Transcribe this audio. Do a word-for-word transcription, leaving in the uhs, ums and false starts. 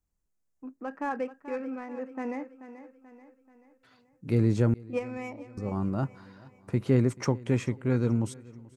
Mutlaka bekliyorum ben de seni. Geleceğim Yemeğe. o zaman da. Peki Elif, çok teşekkür ederim bu